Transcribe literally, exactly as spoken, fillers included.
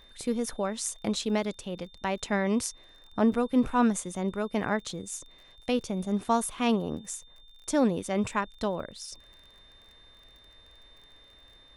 to his horse, and she meditated, by turns, on broken promises and broken arches, phaetons and false hangings, tilneys and trap doors.